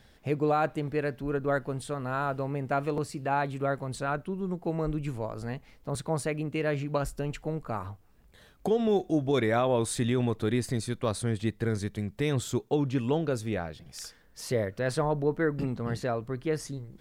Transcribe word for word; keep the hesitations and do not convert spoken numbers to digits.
regular a temperatura do ar-condicionado, aumentar a velocidade do ar-condicionado, tudo no comando de voz, né? Então você consegue interagir bastante com o carro. Como o Boreal auxilia o motorista em situações de trânsito intenso ou de longas viagens? Certo, essa é uma boa pergunta, Marcelo, porque assim,